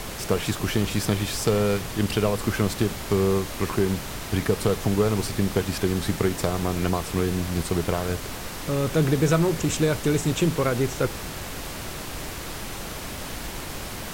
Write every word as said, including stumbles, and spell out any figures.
starší, zkušenější, snažíš se jim předávat zkušenosti, trošku jim říkat, co jak funguje, nebo se tím každý stejně musí projít sám a nemá cenu jim něco vyprávět? Tak kdyby za mnou přišli a chtěli s něčím poradit, tak